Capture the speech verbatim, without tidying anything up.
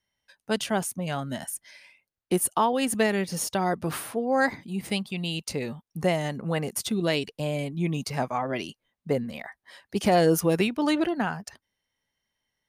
But trust me on this. It's always better to start before you think you need to than when it's too late and you need to have already been there. Because whether you believe it or not,